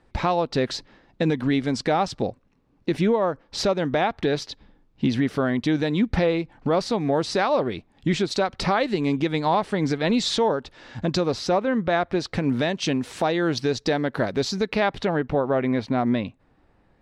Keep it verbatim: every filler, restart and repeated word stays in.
politics and the grievance gospel. If you are Southern Baptist, he's referring to, then you pay Russell more salary. You should stop tithing and giving offerings of any sort until the Southern Baptist Convention fires this Democrat. This is the Capstone Report writing this, not me.